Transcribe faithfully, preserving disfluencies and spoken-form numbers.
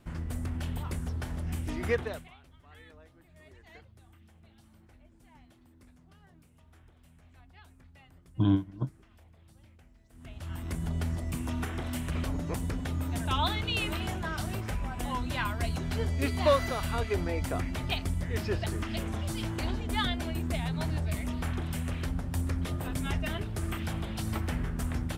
Did you get that body language from your trip? Mm-hmm. That's all it needs. Oh yeah, right. You just You're supposed that. to hug and make up. Okay. It's just so, it's, it'll be done when you say I'm a loser. That's not done?